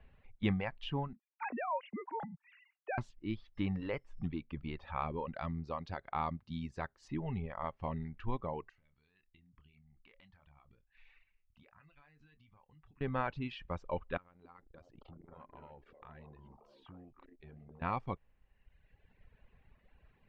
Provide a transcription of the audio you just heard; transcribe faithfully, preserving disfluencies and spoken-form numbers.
Ihr merkt schon, dass ich den letzten Weg gewählt habe und am Sonntagabend die Saxonia von Thurgau Travel in Bremen geentert habe. Die Anreise, die war unproblematisch, was auch daran lag, dass ich nur auf einen Zug im Nahverkehr